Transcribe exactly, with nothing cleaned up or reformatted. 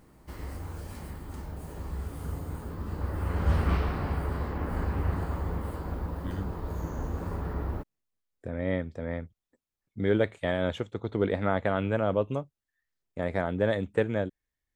تمام تمام. بيقول لك يعني انا شفت كتب ال- احنا كان عندنا بطنه، يعني كان عندنا internal